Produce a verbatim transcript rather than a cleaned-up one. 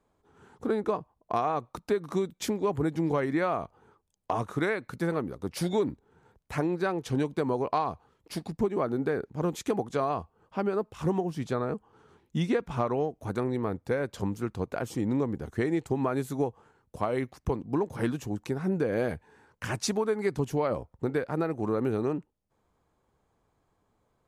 그러니까 아 그때 그 친구가 보내준 과일이야. 아 그래 그때 생각합니다. 그 죽은 당장 저녁 때 먹을 아 죽 쿠폰이 왔는데 바로 시켜 먹자 하면은 바로 먹을 수 있잖아요. 이게 바로 과장님한테 점수를 더 딸 수 있는 겁니다. 괜히 돈 많이 쓰고 과일 쿠폰 물론 과일도 좋긴 한데 같이 보내는 게 더 좋아요. 근데 하나를 고르라면 저는